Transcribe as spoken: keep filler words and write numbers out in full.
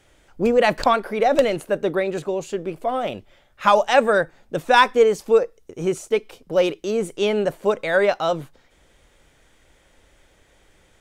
we would have concrete evidence that the Rangers goal should be fine. However, the fact that his foot, his stick blade is in the foot area of